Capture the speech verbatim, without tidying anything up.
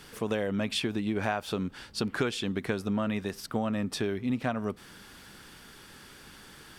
for there, and make sure that you have some some cushion, because the money that's going into any kind of re-